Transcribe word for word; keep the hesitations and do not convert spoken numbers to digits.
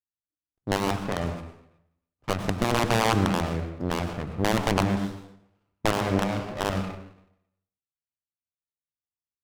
life of possibility, my life of worthiness, my life of